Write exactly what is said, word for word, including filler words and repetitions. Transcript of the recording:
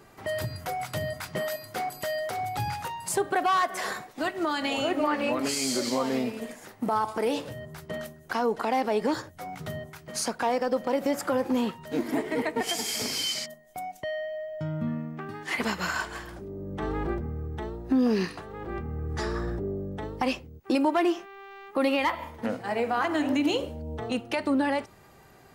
सुप्रभात. Good morning. Good morning. Good morning. बाप रे, काय उकाडा आहे बाई ग. सकाळी का दुपारी तेच कळत नाही. अरे बाबा. हम्म. अरे लिंबू पाणी कोणी घेणार? अरे वा नंदिनी, इतक्यात उन्हाळ्यात